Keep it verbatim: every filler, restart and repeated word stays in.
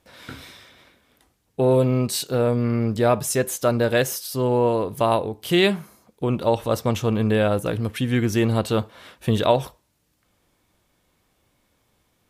Und ähm, ja, bis jetzt dann der Rest so war okay. Und auch was man schon in der, sag ich mal, Preview gesehen hatte, finde ich auch